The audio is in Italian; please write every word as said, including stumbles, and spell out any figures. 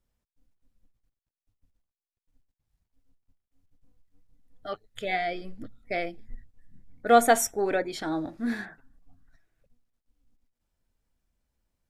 Ok, ok. Rosa scuro, diciamo.